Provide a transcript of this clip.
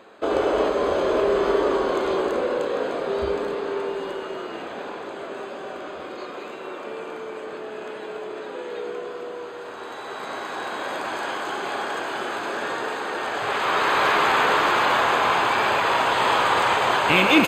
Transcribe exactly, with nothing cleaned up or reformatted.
And in